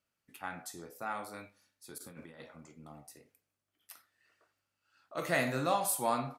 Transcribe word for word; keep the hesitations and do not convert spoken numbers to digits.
can to one thousand, so it's going to be eight hundred ninety. Okay, and the last one